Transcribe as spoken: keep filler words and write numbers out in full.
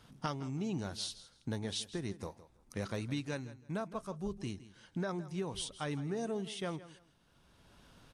ang ningas ng Espiritu. Kaya kaibigan, napakabuti na ang Diyos ay meron siyang